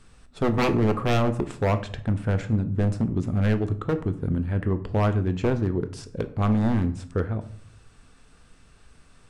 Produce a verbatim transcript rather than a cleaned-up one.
So great were the crowds that flocked to confession that Vincent was unable to cope with them and had to apply to the Jesuits at Amiens for help.